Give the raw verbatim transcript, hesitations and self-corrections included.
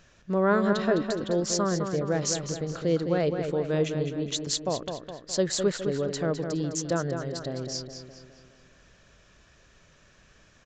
Morin had hoped that all sign of the arrest would have been cleared away before Virginie reached the spot, so swiftly were terrible deeds done in those days.